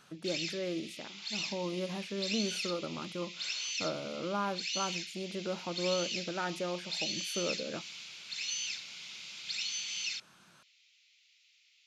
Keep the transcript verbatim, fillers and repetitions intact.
点缀一下，然后因为它是绿色的嘛，就呃辣辣子鸡这个好多那个辣椒是红色的，然后。